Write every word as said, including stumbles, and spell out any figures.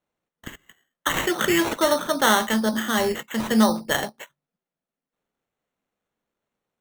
Allwch chi, os gwelwch yn dda, gadarnhau'r presenoldeb?